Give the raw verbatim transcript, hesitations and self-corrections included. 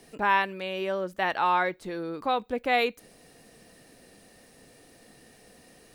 pan meals that are too complicated.